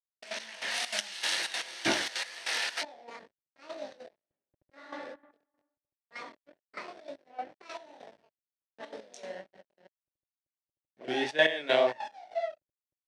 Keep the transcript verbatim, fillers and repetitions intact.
What are you saying, though?